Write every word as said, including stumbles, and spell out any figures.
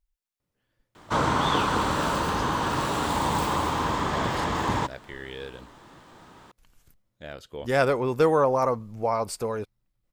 That period, and yeah, it was cool. Yeah, there, well, there were a lot of wild stories.